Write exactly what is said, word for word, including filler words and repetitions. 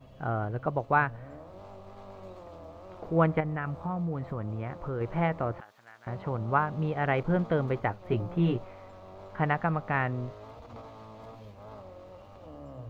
เอ่อแล้วก็บอกว่าควรจะนำข้อมูลส่วนนี้เผยแพร่ต่อสาธารณชนว่ามีอะไรเพิ่มเติมไปจากสิ่งที่คณะกรรมการ